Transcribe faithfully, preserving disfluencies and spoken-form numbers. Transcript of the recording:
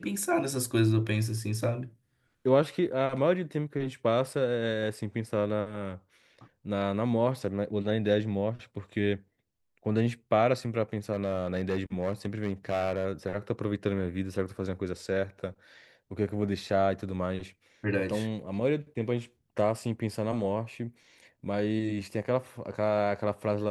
pensar nessas coisas, eu penso assim, sabe? Eu acho que a maioria do tempo que a gente passa é, assim, pensar na, na, na morte, sabe? Na, ou na ideia de morte, porque quando a gente para, assim, pra pensar na, na ideia de morte, sempre vem, cara, será que eu tô aproveitando a minha vida? Será que eu tô fazendo a coisa certa? O que é que eu vou deixar e tudo mais? Verdade. Então, a maioria do tempo a gente tá, assim, pensando na morte, mas tem aquela, aquela, aquela frase